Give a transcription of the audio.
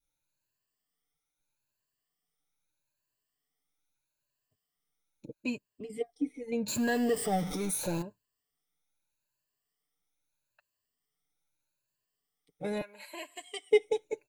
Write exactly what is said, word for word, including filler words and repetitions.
Bi- Bizimki sizinkinden de farklıysa önemli.